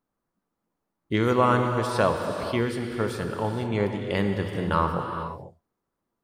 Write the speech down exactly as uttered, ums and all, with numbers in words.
Irulan herself appears in person only near the end of the novel.